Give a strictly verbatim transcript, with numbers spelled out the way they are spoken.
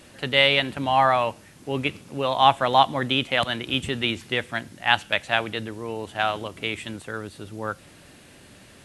today and tomorrow, we'll, get, we'll offer a lot more detail into each of these different aspects, how we did the rules, how location services work.